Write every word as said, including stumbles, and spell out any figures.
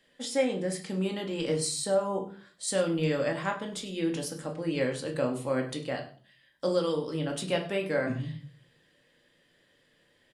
You're saying this community is so, so new. It happened to you just a couple of years ago for it to get a little, you know, to get bigger. Mm-hmm.